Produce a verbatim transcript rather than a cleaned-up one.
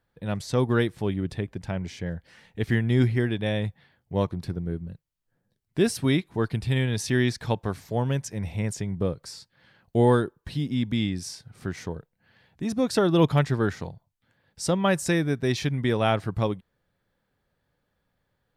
And I'm so grateful you would take the time to share. If you're new here today, welcome to the movement. This week, we're continuing a series called Performance Enhancing Books, or P E Bs for short. These books are a little controversial. Some might say that they shouldn't be allowed for public